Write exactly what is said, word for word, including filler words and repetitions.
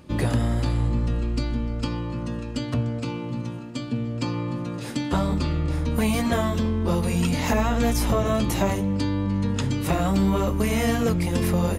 Oh, we know what we have, let's hold on tight. Found what we're looking for